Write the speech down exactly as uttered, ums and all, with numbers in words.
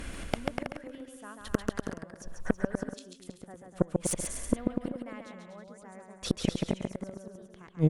And with her pretty, soft black curls, her rosy cheeks and pleasant voice, no one could imagine a more desirable teacher than Miss Rosalie Patton.